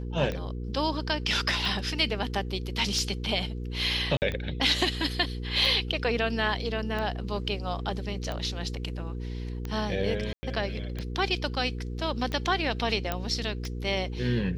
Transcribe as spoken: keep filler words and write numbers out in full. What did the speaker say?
はい。あの、ドーハ海峡から船で渡って行ってたりしてて、はいはい。結構いろんな、いろんな冒険を、アドベンチャーをしましたけど、はい。でえだから、ー、パリとか行くと、またパリはパリで面白くて、うん。